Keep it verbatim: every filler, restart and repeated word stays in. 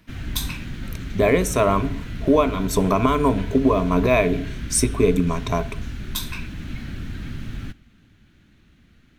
Dar es Salaam huwa na msongamano mkubwa wa magari siku ya Jumatatu.